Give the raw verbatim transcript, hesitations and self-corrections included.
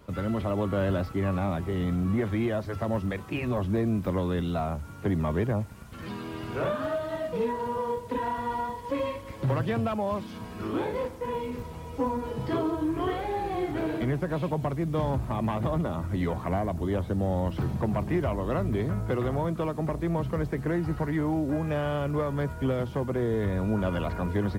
Lo tenemos a la vuelta de la esquina, nada, que en diez días estamos metidos dentro de la primavera. Radio Traffic. Por aquí andamos. noventa y seis punto nueve. En este caso compartiendo a Madonna, y ojalá la pudiésemos compartir a lo grande, pero de momento la compartimos con este Crazy for You, una nueva mezcla sobre una de las canciones